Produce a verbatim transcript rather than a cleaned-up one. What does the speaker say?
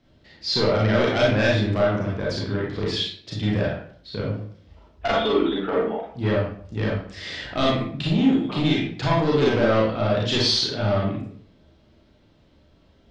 So, I mean, I would I imagine an environment like that's a great place to do that. So. Absolutely, it's incredible. Yeah, yeah. Um, can you can you talk a little bit about uh, just um,